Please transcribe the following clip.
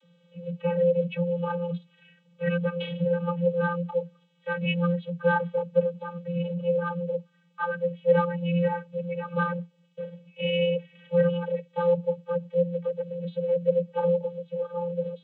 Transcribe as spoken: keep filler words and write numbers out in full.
militar de derechos humanos, pero también ciudadanos de blanco, saliendo de su casa, pero también llegando a la tercera avenida de Miramar, eh, fueron arrestados por parte del Departamento de Seguridad del Estado cuando se bajaban de los